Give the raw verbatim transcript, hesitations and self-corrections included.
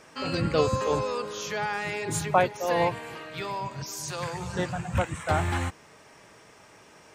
Windows ko. Despite of problema ng bansa,